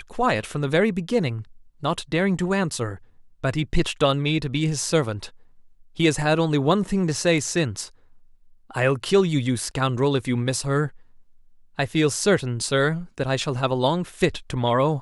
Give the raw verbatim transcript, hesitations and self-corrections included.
kept quiet from the very beginning, not daring to answer, but he pitched on me to be his servant. He has had only one thing to say since. "I'll kill you, you scoundrel, if you miss her." I feel certain, sir, that I shall have a long fit tomorrow.